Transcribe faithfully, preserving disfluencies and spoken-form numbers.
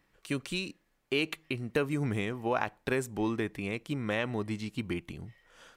क्योंकि एक इंटरव्यू में वो एक्ट्रेस बोल देती हैं कि मैं मोदी जी की बेटी हूँ.